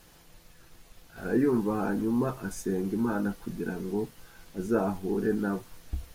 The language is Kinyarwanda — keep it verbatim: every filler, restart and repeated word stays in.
Arayumva hanyuma asenga Imana kugira ngo azahure nabo.